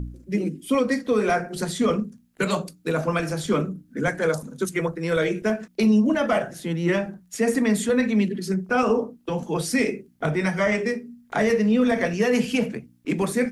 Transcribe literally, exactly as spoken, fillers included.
del solo texto de la acusación, perdón, de la formalización, del acta de la formalización que hemos tenido a la vista, en ninguna parte, señoría, se hace mención a que mi representado, don José Atenas Gaete, haya tenido la calidad de jefe. Y por cierto,